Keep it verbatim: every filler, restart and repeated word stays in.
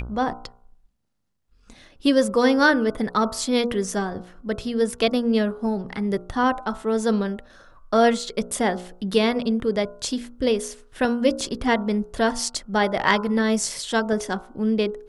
But he was going on with an obstinate resolve, but he was getting near home, and the thought of Rosamond urged itself again into that chief place from which it had been thrust by the agonized struggles of wounded